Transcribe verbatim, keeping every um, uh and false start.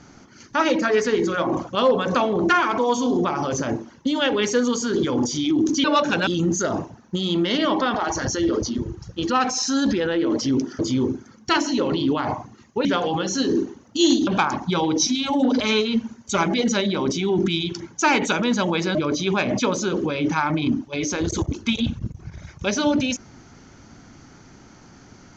它可以调节生理作用，而我们动物大多数无法合成，因为维生素是有机物，就有可能因着你没有办法产生有机物，你都要吃别的有机物，有机物，但是有例外。我记得我们是一把有机物 A 转变成有机物 B， 再转变成维生素，有机会就是维他命维生素 D， 维生素 D。